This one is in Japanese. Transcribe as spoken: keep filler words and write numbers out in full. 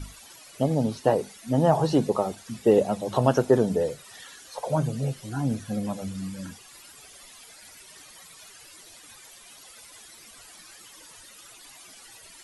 何々したい、何々欲しいとか言って、あの、止まっちゃってるんで、そこまで見えてないんですよね、まだね。